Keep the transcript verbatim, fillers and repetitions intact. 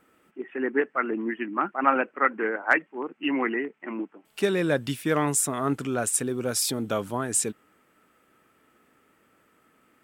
est célébré par les musulmans pendant la période de Hajj pour immoler un mouton. Quelle est la différence entre la célébration d'avant et celle